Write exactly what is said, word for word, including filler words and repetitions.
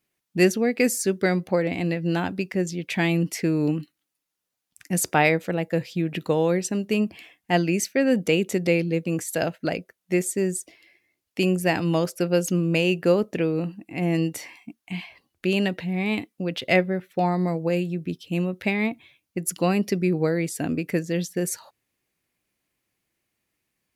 This work is super important. And if not because you're trying to aspire for like a huge goal or something, at least for the day to day living stuff, like this is things that most of us may go through. And being a parent, whichever form or way you became a parent, it's going to be worrisome because there's this